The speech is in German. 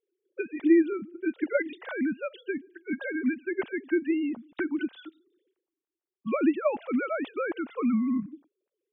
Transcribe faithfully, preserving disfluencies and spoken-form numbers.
was ich lese. Es gibt eigentlich keine Substack, keine Netzwerkeffekte, die sehr gut ist. Weil ich auch von der Reichweite von